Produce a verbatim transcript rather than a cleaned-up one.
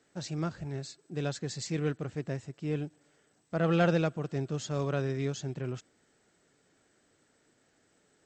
las imágenes de las que se sirve el profeta Ezequiel para hablar de la portentosa obra de Dios entre los